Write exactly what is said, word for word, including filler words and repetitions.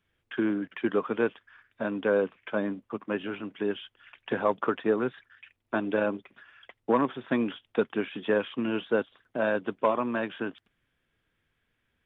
to, to look at it and uh, try and put measures in place to help curtail it. And um, one of the things that they're suggesting is that uh, the bottom exit